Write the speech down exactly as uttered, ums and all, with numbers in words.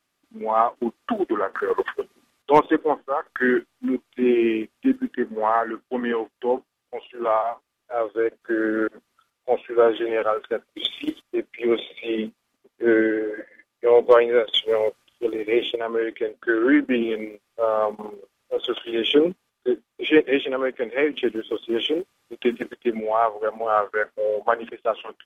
mois autour de la créolophonie. Donc c'est comme ça que nous avons débuté mois le premier octobre, consulat avec euh, consulat général Saint-Lucie et puis aussi euh, une organisation pour les Haitian American Caribbean um, Association, Haitian American Heritage Association. Nous avons débuté mois vraiment avec une manifestation